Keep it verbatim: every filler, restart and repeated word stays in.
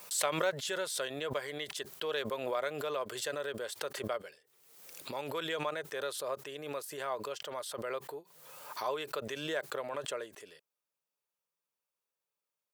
ସାମ୍ରାଜ୍ୟର ସୈନ୍ୟବାହିନୀ ଚିତ୍ତୋର ଏବଂ ୱାରଙ୍ଗଲ ଅଭିଯାନରେ ବ୍ୟସ୍ତ ଥିବାବେଳେ ମଙ୍ଗୋଲୀୟମାନେ ତେରଶହ ତିନି ମସିହା ଅଗଷ୍ଟ ମାସ ବେଳକୁ ଆଉ ଏକ ଦିଲ୍ଲୀ ଆକ୍ରମଣ ଚଳାଇଥିଲେ।